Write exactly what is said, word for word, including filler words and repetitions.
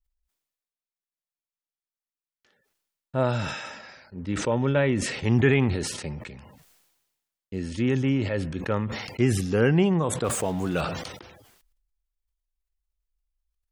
Uh, the formula is hindering his thinking. It really has become his learning of the formula